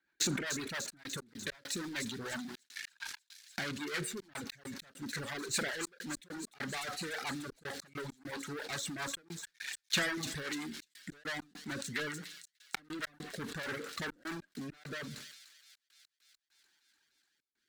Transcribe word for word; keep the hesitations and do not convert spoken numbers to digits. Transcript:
ስድራ ቤታችን አይተው ግዳችን ነግረዋል አይዲኤፍ ማለታቸው ከኋላ እስራኤል መቶም አርባዕተ አምርኮ ከለው ሞቱ አስማቱም ቻውን ፔሪ ሮም መትገር አሚራም ኮፐር ከሞን ናዳብ